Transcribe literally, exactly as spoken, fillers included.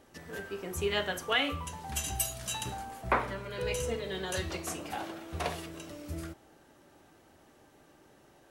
I don't know if you can see that, that's white. And I'm going to mix it in another Dixie cup.